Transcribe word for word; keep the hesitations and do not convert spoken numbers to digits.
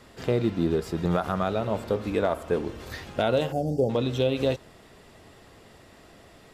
خیلی دیر رسیدیم و عملا آفتاب دیگه رفته بود. برای همین دنبال جایی گشت